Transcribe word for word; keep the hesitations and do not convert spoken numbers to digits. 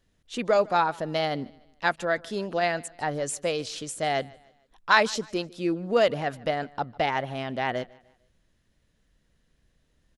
She broke off, and then, after a keen glance at his face, she said, "I should think you would have been a bad hand at it."